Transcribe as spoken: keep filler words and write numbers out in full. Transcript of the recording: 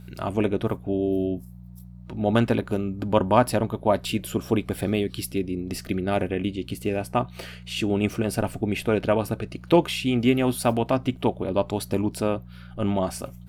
a avut legătură cu momentele când bărbații aruncă cu acid sulfuric pe femei, o chestie din discriminare, religie, chestia de asta, și un influencer a făcut mișto de treaba asta pe TikTok și indienii au sabotat TikTok-ul, i-au dat o steluță în masă.